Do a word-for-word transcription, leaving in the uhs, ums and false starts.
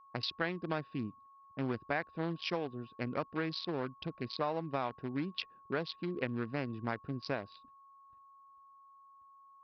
I sprang to my feet, and with back-thrown shoulders and upraised sword took a solemn vow to reach, rescue, and revenge my princess.